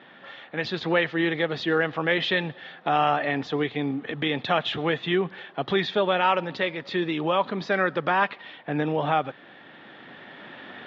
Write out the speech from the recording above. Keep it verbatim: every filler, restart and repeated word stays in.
And it's just a way for you to give us your information, uh, and so we can be in touch with you. Uh, please fill that out and then take it to the Welcome Center at the back, and then we'll have